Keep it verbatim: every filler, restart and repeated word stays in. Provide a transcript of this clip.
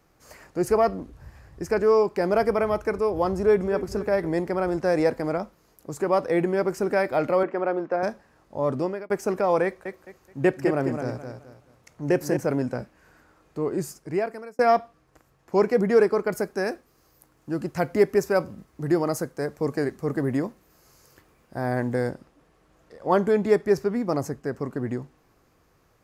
तो इसके बाद इसका जो कैमरा के बारे में बात करें तो वन जीरो एट मेगापिक्सल का एक मेन कैमरा मिलता है, रियर कैमरा। उसके बाद एट मेगापिक्सल का एक अल्ट्रा वाइड कैमरा मिलता है और दो मेगापिक्सल का और एक डेप्थ कैमरा मिलता है, डेप्थ सेंसर मिलता है। तो इस रियर कैमरे से आप फोर के वीडियो रिकॉर्ड कर सकते हैं, जो कि थर्टी एफ पी एस पे आप वीडियो बना सकते हैं, फोर के फोर के video, and one twenty F P S पे भी बना सकते हैं फोर के वीडियो।